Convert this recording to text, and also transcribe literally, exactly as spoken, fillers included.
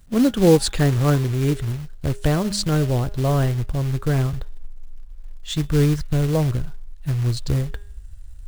When the dwarfs came home in the evening, they found Snow White lying upon the ground. She breathed no longer and was dead.